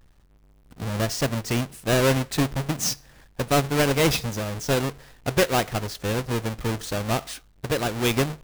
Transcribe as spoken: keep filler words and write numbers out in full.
you know, they're seventeenth, they're only two points above the relegation zone. So a bit like Huddersfield, who have improved so much, a bit like Wigan,